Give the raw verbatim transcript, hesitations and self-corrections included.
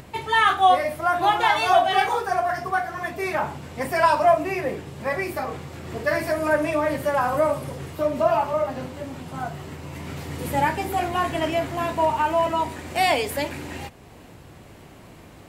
flaco. El flaco no te digo, pero... Pregúntalo para que tú veas que no es mentira. Ese ladrón vive. Revísalo. Usted el celular mío ahí, ese ladrón. Son dos ladrones que usted no sabe. ¿Y será que el celular que le dio el flaco a Lolo es ese?